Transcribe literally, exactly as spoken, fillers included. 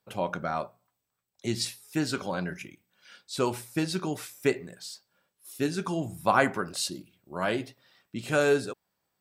talk about is physical energy. So physical fitness, physical vibrancy, right? Because